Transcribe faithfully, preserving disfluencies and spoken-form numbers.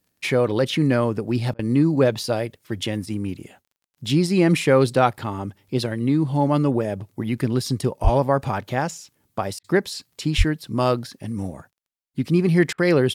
show to let you know that we have a new website for Gen Z Media. G Z M shows dot com is our new home on the web where you can listen to all of our podcasts, buy scripts, t-shirts, mugs, and more. You can even hear trailers